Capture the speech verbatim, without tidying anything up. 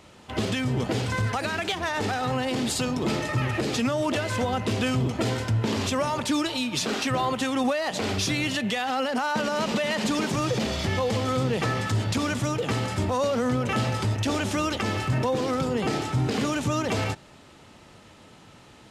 Do I got a gal named Sue? She knows just what to do. She roll me to the east, she roll me to the west. She's a gal that I love best. Tutti frutti, oh Rudy, tutti frutti, oh Rudy, tutti frutti, oh Rudy, tutti frutti.